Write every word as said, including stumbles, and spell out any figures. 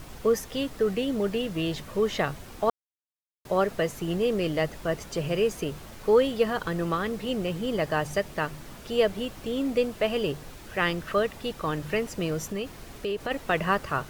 उसकी तुड़ी मुड़ी वेशभूषा और, और पसीने में लथपथ चेहरे से कोई यह अनुमान भी नहीं लगा सकता कि अभी तीन दिन पहले फ्रैंकफर्ट की कॉन्फ्रेंस में उसने पेपर पढ़ा था।